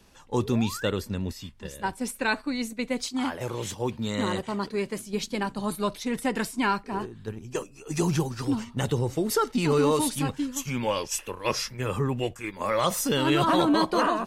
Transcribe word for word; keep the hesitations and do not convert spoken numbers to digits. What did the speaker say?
O to mít starost nemusíte. Snad se strachuji zbytečně. Ale rozhodně. No, ale pamatujete si ještě na toho zlotřilce drsňáka? Jo, jo, jo, jo. No. Na toho fousatýho, jo, fousatýho. S, tím, s tím strašně hlubokým hlasem. Ano, jo. Ano, na toho.